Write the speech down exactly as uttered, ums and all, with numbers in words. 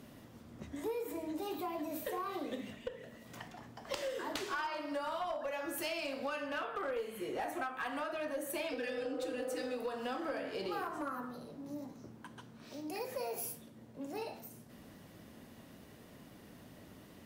Listen, they tried to say. I know, but I'm saying, what number is it? That's what I'm. I know they're the same, but I want you to tell me what number it is. Well, Mommy, this is this.